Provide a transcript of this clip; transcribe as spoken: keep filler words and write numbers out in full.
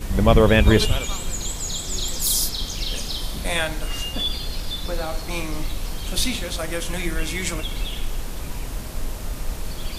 The mother of Andreas. And without being facetious, I guess New Year is usually